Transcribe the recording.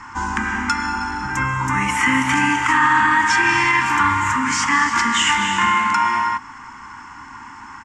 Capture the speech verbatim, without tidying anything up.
灰色的大街仿佛下着雪。